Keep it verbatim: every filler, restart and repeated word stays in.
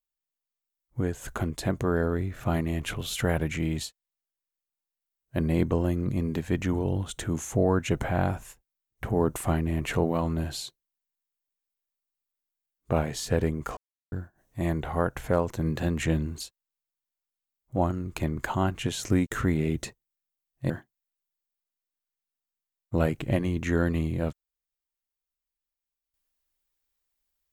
with contemporary financial strategies, enabling individuals to forge a path toward financial wellness. By setting clear and heartfelt intentions, one can consciously create a like any journey of